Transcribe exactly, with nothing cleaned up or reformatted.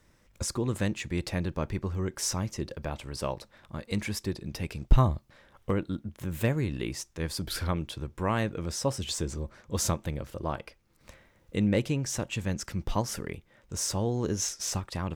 A school event should be attended by people who are excited about a result, are interested in taking part, or at the very least they have succumbed to the bribe of a sausage sizzle or something of the like. In making such events compulsory, the soul is sucked out